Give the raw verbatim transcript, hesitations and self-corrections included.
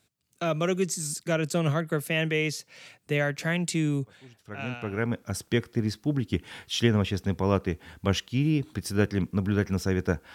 Uh, Moto Guzzi's got its own hardcore fan base. They are trying to... Фрагмент uh, программы «Аспекты республики» членом Общественной палаты Башкирии, председателем наблюдательного совета